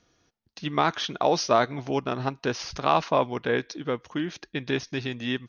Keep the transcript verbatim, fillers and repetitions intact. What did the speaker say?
Die Marx'schen Aussagen wurden anhand des Straffa-Modells überprüft, indes nicht in jedem